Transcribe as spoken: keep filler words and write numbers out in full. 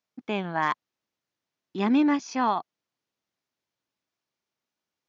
電話やめましょう。